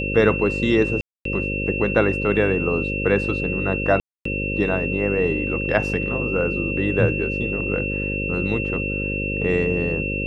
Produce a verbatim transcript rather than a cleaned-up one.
Pero pues sí, es así, pues te cuenta la historia de los presos en una cárcel llena de nieve y lo que hacen, ¿no? O sea, sus vidas y así, ¿no? O sea, no es mucho. Eh,